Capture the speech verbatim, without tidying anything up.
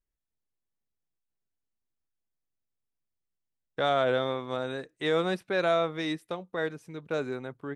Caramba, mano. Eu não esperava ver isso tão perto assim do Brasil, né?